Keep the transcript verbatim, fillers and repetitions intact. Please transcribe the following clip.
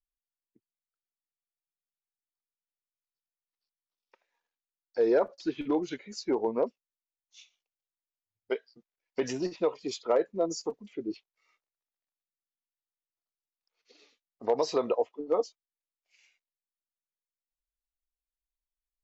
Äh, ja, psychologische Kriegsführung, ne? Wenn, wenn die sich noch richtig streiten, dann ist es doch gut für dich. Und warum hast du damit aufgehört?